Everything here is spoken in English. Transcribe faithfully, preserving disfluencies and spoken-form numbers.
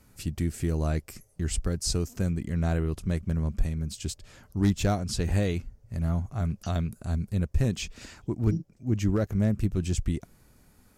If you do feel like your spread's so thin that you're not able to make minimum payments, just reach out and say, hey, you know, I'm I'm I'm in a pinch. W- would would you recommend people just be